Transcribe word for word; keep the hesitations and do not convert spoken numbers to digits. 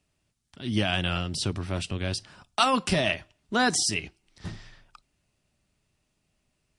Yeah, I know. I'm so professional, guys. Okay, let's see.